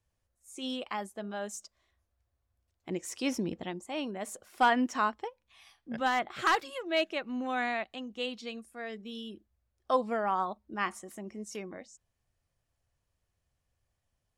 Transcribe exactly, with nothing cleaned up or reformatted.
see as the most, and excuse me that I'm saying this, fun topic, but how do you make it more engaging for the overall masses and consumers?